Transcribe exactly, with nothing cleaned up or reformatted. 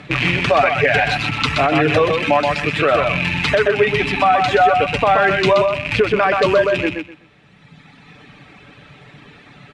Podcast. I'm your host, Mark Luttrell. Every week it's my job to fire you up, to ignite the legend.